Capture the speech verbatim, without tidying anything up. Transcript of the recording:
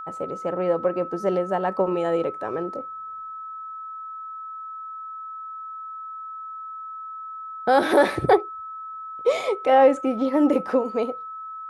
hacer ese ruido porque pues se les da la comida directamente. Ajá, cada vez que quieran de comer.